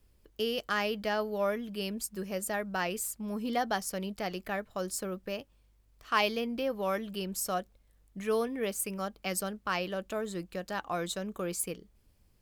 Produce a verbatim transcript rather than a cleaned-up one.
AI the world games দুহেজাৰ বাইছ মহিলা বাছনি তালিকাৰ ফলস্বৰূপে থাইলেণ্ডে ৱৰ্ল্ড গেমছত ড্ৰোন ৰেচিঙত এজন পাইলটৰ যোগ্যতা অৰ্জন কৰিছিল।